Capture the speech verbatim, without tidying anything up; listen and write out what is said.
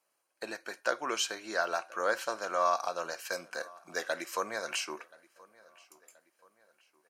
El espectáculo seguía las proezas de los adolescentes de California del Sur.